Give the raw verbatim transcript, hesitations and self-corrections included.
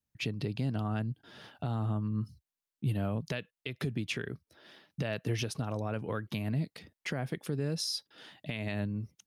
and dig in on, um, you know, that it could be true that there's just not a lot of organic traffic for this. And